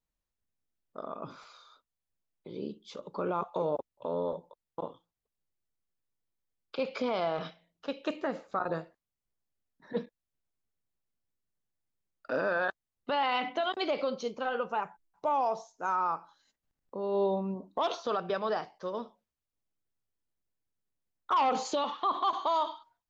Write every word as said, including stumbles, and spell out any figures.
Uh, riccio con la O, O, O. Che che è? Che, che stai a fare? Eh, aspetta, non mi devi concentrare, lo fai apposta. Um, orso l'abbiamo detto? Orso!